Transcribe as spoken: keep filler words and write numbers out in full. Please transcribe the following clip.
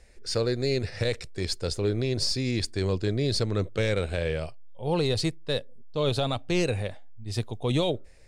se oli niin hektistä, se oli niin siistiä, me oltiin niin semmoinen perhe. Ja... Oli, ja sitten toi sana perhe, niin se koko joukko